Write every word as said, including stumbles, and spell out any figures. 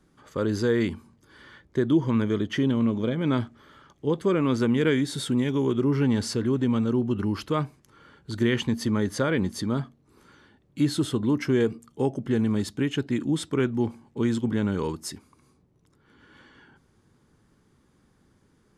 Farizeji, te duhovne veličine onog vremena, otvoreno zamjeraju Isusu njegovo druženje sa ljudima na rubu društva, s griješnicima i carinicima. Isus odlučuje okupljenima ispričati usporedbu o izgubljenoj ovci.